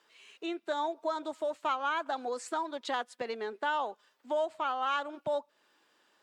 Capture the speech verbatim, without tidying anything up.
Então, quando for falar da moção do teatro experimental, vou falar um pouco